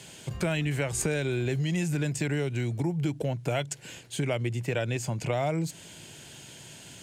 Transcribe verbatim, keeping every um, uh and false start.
Temps universel, les ministres de l'Intérieur du groupe de contact sur la Méditerranée centrale